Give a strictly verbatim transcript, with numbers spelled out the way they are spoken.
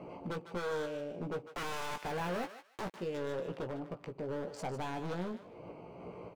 de este, de este calado y que, y que bueno, pues que todo salga bien